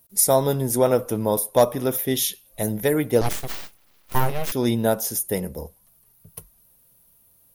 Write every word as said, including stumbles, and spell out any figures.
Salmon is one of the most popular fish and very delicious, but usually not sustainable.